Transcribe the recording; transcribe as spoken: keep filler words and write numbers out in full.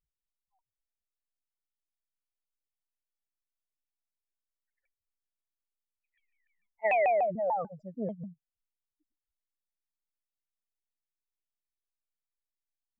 É, não, com certeza.